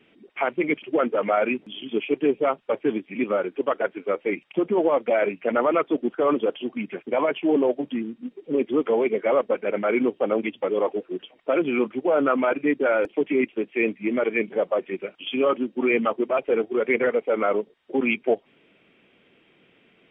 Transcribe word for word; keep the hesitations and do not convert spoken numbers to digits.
hatinge tichiwanza mari zvizoshotesa paservice delivery topagadzirisa sei. Totiwo kwagari kana vanatsogutya vano zvatiri kuita ngavachionawo kuti mwedzi wega wega ngavabhadhara mari inofanira kunge ichibhadharwa kufuta. Pane zvizvo tiri kuwana mari inoita forty-eight percent yemari inenge takabhajeta zvichireva kuti kurema kwebasa rekuru ratinenge takatasana naro kuripo.